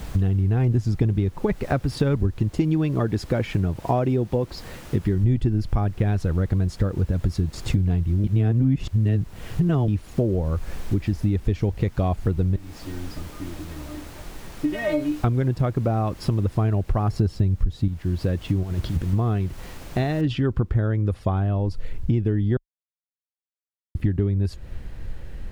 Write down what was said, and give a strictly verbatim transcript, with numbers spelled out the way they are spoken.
ninety-nine. This is going to be a quick episode. We're continuing our discussion of audiobooks. If you're new to this podcast, I recommend start with episodes two ninety-four, which is the official kickoff for the mini-series on creating. Today, I'm going to talk about some of the final processing procedures that you want to keep in mind as you're preparing the files. Either you're, if you're doing this